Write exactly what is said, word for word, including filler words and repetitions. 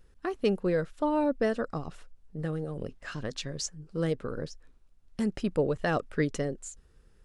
I think we are far better off knowing only cottagers and laborers and people without pretense.